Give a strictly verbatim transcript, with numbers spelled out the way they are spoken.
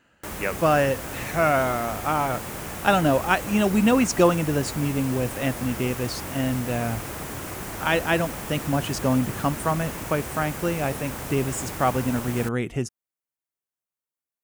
Yep. But uh, uh, I don't know. I you know we know he's going into this meeting with Anthony Davis, and uh, I I don't think much is going to come from it. Quite frankly, I think Davis is probably going to reiterate his